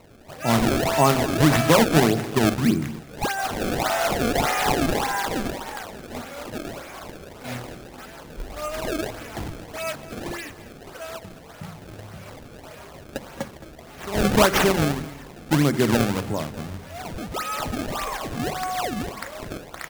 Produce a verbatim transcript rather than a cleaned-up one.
on, on his vocal debut. Let's give him a good round of applause.